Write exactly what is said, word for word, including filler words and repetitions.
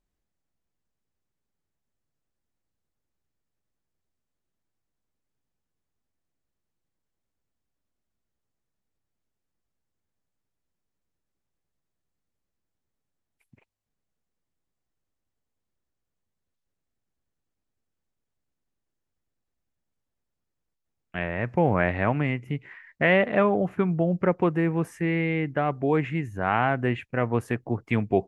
É, pô, é realmente é, é um filme bom para poder você dar boas risadas, para você curtir um pouco.